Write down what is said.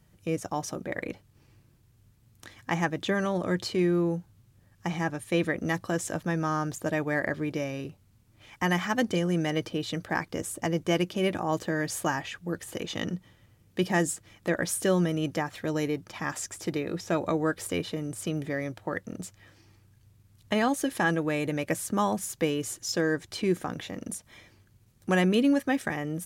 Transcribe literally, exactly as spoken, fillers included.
is also buried. I have a journal or two. I have a favorite necklace of my mom's that I wear every day. And I have a daily meditation practice at a dedicated altar slash workstation because there are still many death-related tasks to do, so a workstation seemed very important. I also found a way to make a small space serve two functions. When I'm meeting with my friends,